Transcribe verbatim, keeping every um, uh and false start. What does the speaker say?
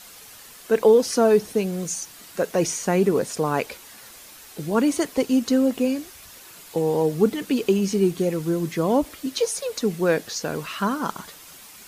but also things that they say to us like, what is it that you do again? Or wouldn't it be easy to get a real job? You just seem to work so hard.